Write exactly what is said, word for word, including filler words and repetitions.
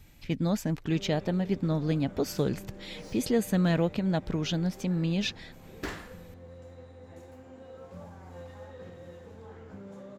відносин включатиме відновлення посольств після семи років напруженості між